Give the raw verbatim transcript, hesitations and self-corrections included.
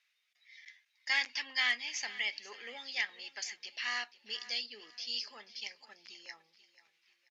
การทำงานให้สำเร็จลุล่วงอย่างมีประสิทธิภาพมิได้อยู่ที่คนเพียงคนเดียว